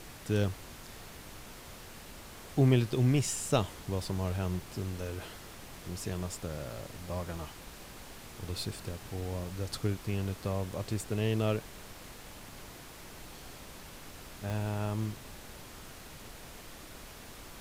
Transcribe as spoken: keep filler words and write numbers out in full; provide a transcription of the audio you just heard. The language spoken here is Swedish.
eh, omöjligt att missa vad som har hänt under de senaste dagarna. Och då syftar jag på dödsskjutningen utav artisten Einar. Um,